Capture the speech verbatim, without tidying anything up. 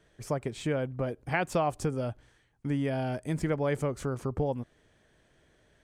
like it should. But hats off to the the uh, N C double A folks for for pulling.